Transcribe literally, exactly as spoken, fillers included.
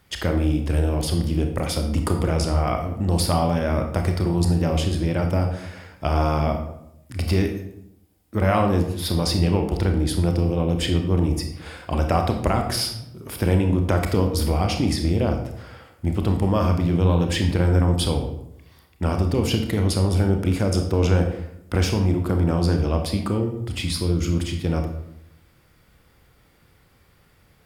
čkami, trénoval som divé prasa, dikobraza, nosále a takéto rôzne ďalšie zvieratá, a kde reálne som asi nebol potrebný, sú na to veľa lepší odborníci. Ale táto prax v tréningu takto zvláštnych zvierat mi potom pomáha byť oveľa lepším trénerom psov. No a do toho všetkého samozrejme prichádza to, že prešlo mi rukami naozaj veľa psíkov, to číslo je už určite nad